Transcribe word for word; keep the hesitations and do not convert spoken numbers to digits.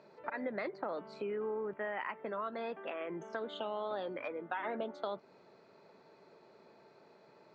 fundamental to the economic and social and, and environmental